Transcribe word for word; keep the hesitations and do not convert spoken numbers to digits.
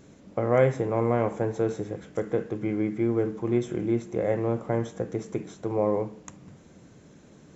a rise in online offences is expected to be reviewed when police release their annual crime statistics tomorrow